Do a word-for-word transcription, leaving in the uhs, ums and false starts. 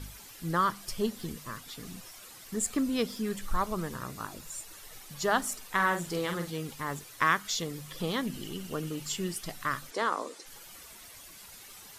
not taking actions. This can be a huge problem in our lives. Just as damaging as action can be when we choose to act out,